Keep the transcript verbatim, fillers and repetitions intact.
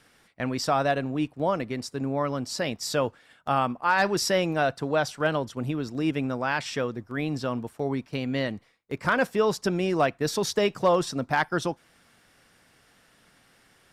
And we saw that in week one against the New Orleans Saints. So um, I was saying uh, to Wes Reynolds when he was leaving the last show, the Green Zone, before we came in, it kind of feels to me like this will stay close and the Packers will